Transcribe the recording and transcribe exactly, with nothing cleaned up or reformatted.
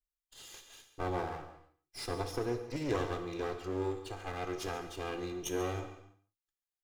مامان شما خودت دیدی آقا میلاد رو که همه رو جمع کرد اینجا؟